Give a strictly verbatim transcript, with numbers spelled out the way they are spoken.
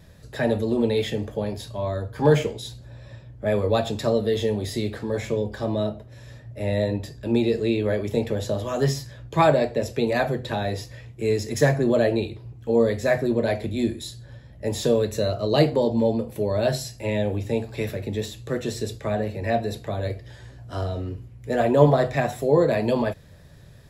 kind of illumination points are commercials, right? We're watching television, we see a commercial come up, and immediately, right, we think to ourselves, wow, this product that's being advertised is exactly what I need, or exactly what I could use. And so it's a, a light bulb moment for us, and we think, okay, if I can just purchase this product and have this product, um, then I know my path forward, I know my